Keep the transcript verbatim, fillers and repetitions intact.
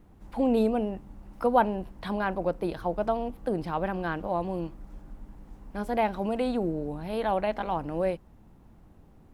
พรุ่งนี้มันก็วันทำงานปกติเขาก็ต้องตื่นเช้าไปทำงานเพราะว่ามึงนักแสดงเขาไม่ได้อยู่ให้เราได้ตลอดนะเว้ย